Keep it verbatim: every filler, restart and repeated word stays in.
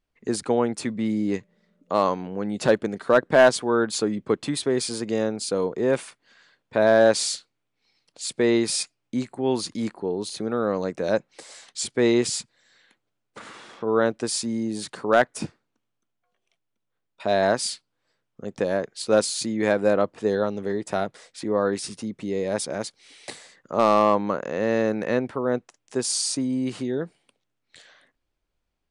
is going to be um, when you type in the correct password. So you put two spaces again. So if pass space equals equals, two in a row like that, space parentheses correct pass, like that. So that's, see, you have that up there on the very top, C O R E C T P A S S. Um, and end parenthesis here.